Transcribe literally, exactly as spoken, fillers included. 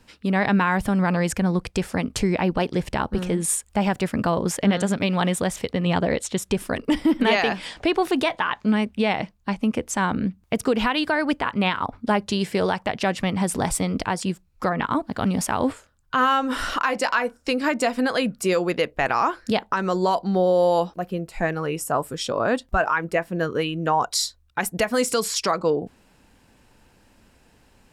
You know, a marathon runner is going to look different to a weightlifter because mm. they have different goals, and mm. it doesn't mean one is less fit than the other. It's just different. and yeah. I think people forget that. And I, yeah, I think it's um it's good. How do you go with that now? Like, do you feel like that judgment has lessened as you've grown up, like on yourself? Um, I, d- I think I definitely deal with it better. Yeah. I'm a lot more like internally self-assured, but I'm definitely not, I definitely still struggle.